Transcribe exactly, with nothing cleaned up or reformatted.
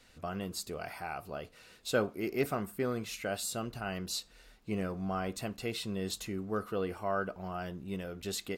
abundance do I have? Like, so if I'm feeling stressed, sometimes, you know, my temptation is to work really hard on, you know, just get